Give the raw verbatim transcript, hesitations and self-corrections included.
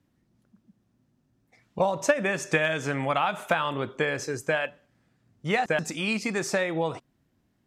Well, I'll say this, Des, and what I've found with this is that, yes, it's easy to say, well,